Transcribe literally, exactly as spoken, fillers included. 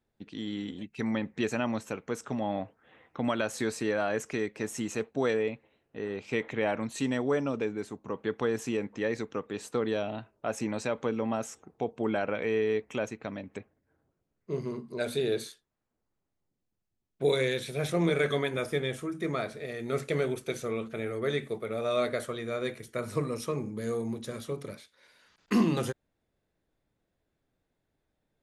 y, y que me empiecen a mostrar pues como, como a las sociedades que, que sí se puede eh, ge- crear un cine bueno desde su propia pues identidad y su propia historia, así no sea pues lo más popular eh, clásicamente. Ujú, así es. Pues esas son mis recomendaciones últimas. Eh, no es que me guste solo el género bélico, pero ha dado la casualidad de que estas dos lo son. Veo muchas otras. No sé